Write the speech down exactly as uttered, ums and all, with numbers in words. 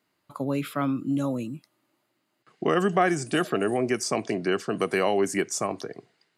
walk away from knowing? Well, everybody's different. Everyone gets something different, but they always get something.